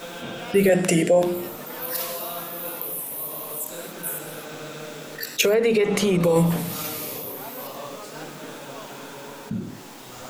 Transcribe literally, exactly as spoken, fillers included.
Di che tipo? Cioè di che tipo?